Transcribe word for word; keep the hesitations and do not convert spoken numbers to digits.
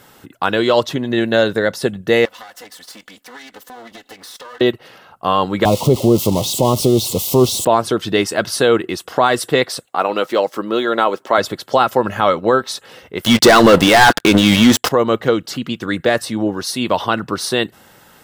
I know y'all tuned into another episode today of Hot Takes with T P three. Before we get things started, um, we got a quick word from our sponsors. The first sponsor of today's episode is PrizePicks. I don't know if y'all are familiar or not with PrizePicks platform and how it works. If you download the app and you use promo code T P three bets, you will receive one hundred percent